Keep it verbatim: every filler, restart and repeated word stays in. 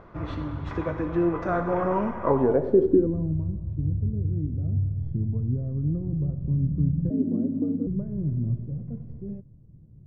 She still got that jewel with tie going on? Oh yeah, that shit still on, man. She hit the lit read, dog. Shit, boy, you already know about twenty-three K, man. twenty-three bands now. I thought you still had